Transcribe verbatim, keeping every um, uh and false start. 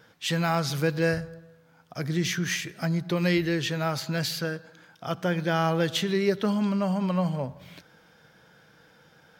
že nás vede a když už ani to nejde, že nás nese a tak dále. Čili je toho mnoho, mnoho.